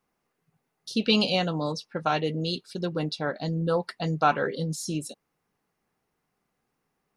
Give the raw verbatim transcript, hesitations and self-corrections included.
Keeping animals provided meat for the winter and milk and butter in season.